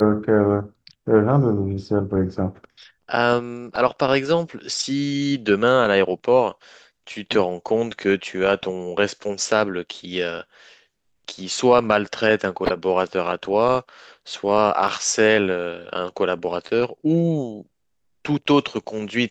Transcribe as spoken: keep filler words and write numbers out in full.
Euh, quel, quel genre de logiciel, par exemple? Euh, alors par exemple, si demain à l'aéroport, tu te rends compte que tu as ton responsable qui, euh, qui soit maltraite un collaborateur à toi, soit harcèle euh, un collaborateur, ou toute autre conduite